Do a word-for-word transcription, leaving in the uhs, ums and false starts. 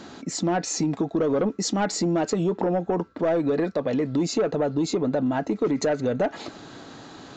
Smart Simco कुरा गरौँ। Smart सिममा चाहिँ यो प्रोमो कोड प्रयोग गरेर तपाईले दुई सय अथवा दुई सय भन्दा माथिको रिचार्ज गर्दा